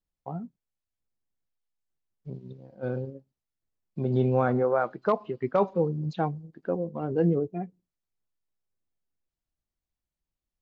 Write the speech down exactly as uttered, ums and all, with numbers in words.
Quá. Mình, ờ, mình nhìn ngoài nhiều vào cái cốc, chỉ cái cốc thôi, bên trong cái cốc có là rất nhiều cái khác.